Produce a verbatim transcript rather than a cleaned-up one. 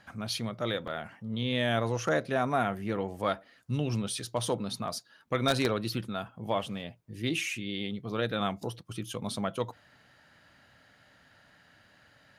Нассима Талеба, не разрушает ли она веру в нужность и способность нас прогнозировать действительно важные вещи и не позволяет ли нам просто пустить все на самотек?